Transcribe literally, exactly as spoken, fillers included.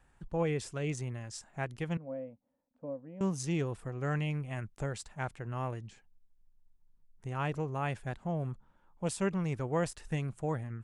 Boyish laziness had given way to a real zeal for learning and thirst after knowledge. The idle life at home was certainly the worst thing for him,